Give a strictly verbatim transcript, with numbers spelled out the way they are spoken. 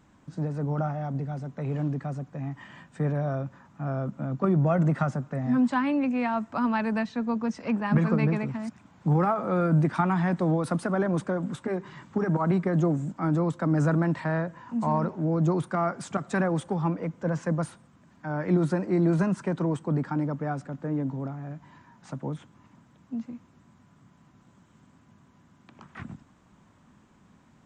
जैसे घोड़ा है आप दिखा सकते हैं, हिरण दिखा सकते हैं, फिर आ, आ, कोई भी बर्ड दिखा सकते हैं। हम चाहेंगे कि आप हमारे दर्शकों को कुछ एग्जाम्पल देके दिखाएं। घोड़ा दिखाना है तो वो सबसे पहले उसके उसके पूरे बॉडी के जो जो उसका मेजरमेंट है और वो जो उसका स्ट्रक्चर है उसको हम एक तरह से बस इल्यूजन इल्यूजन्स के थ्रू उसको दिखाने का प्रयास करते हैं। ये घोड़ा है सपोज जी।